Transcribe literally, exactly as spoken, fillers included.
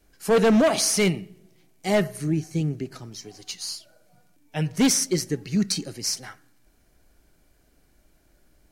For the muhsin, everything becomes religious. And this is the beauty of Islam.